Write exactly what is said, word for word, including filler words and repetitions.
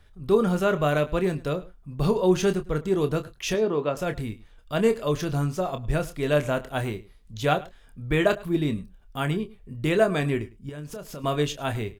दोन हजार बारा पर्यंत बहुऔषध प्रतिरोधक क्षयरोगासाठी अनेक औषधांचा अभ्यास केला जात आहे, ज्यात बेडाक्विलीन आणि डेलामॅनिड यांचा समावेश आहे.